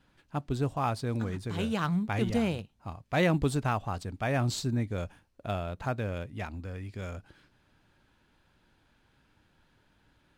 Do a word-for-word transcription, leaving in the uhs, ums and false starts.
它不是化身为这个白羊，白羊对不对？好，白羊不是它的化身，白羊是那个呃它的羊的一个